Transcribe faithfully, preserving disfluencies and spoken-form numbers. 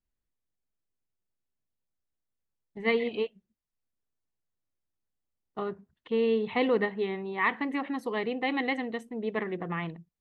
زي ايه؟ اوكي، حلو ده. يعني عارفه انت واحنا صغيرين دايما لازم جاستن بيبر اللي يبقى معانا.